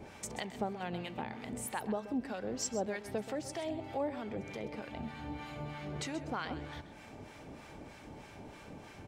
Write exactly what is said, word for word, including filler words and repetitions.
and fun learning environments that welcome coders, whether it's their first day or hundredth day coding. To apply,